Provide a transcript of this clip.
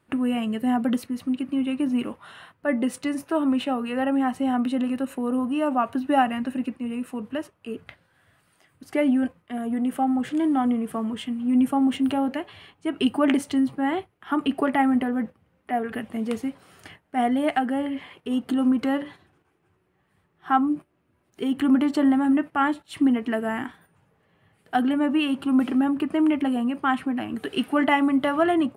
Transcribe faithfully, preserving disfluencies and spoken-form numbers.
To ए आएंगे, तो यहाँ पर डिस्प्लेसमेंट कितनी हो जाएगी, ज़ीरो। पर डिस्टेंस तो हमेशा होगी, अगर हम यहाँ से यहाँ भी चलेंगे तो फोर होगी, और वापस भी आ रहे हैं तो फिर कितनी हो जाएगी, फोर प्लस एट। उसके बाद you uniform motion and non uniform motion. Uniform motion क्या होता है, जब इक्वल डिस्टेंस में है हम इक्वल टाइम इंटरवल ट्रैवल करते हैं। जैसे पहले अगर एक किलोमीटर हम एक किलोमीटर चलने में हमने पाँच मिनट लगाया, अगले में भी एक किलोमीटर में हम कितने मिनट लगाएंगे, पाँच मिनट लगाएंगे। तो इक्वल टाइम इंटरवल एंड